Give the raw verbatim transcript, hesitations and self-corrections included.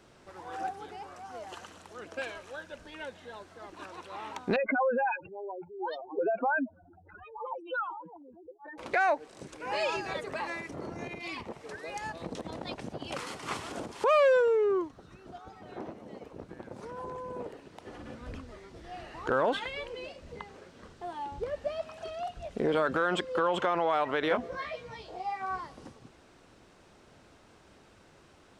What are we looking for? Where'd the, where'd the peanut shells come from, John? Nick, how was that? No idea. Was that fun? Go! Hey, you guys are back. Hurry up. All thanks to you. Woo! Girls? Hello. Here's our Girls, Girls Gone Wild video.